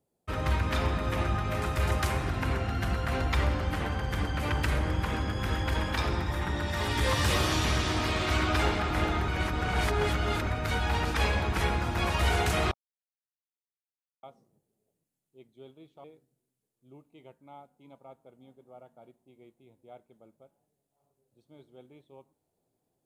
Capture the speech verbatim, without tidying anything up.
एक jewellery shop लूट की घटना तीन अपराध कर्मियों के द्वारा कारित की गई थी हथियार के बल पर, जिसमें उस ज्वेलरी शॉप